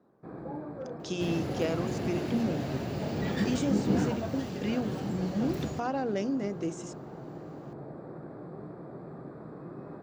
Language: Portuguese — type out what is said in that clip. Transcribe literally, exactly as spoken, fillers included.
que, que era um espírito mudo. E Jesus, ele cumpriu muito para além, né, desses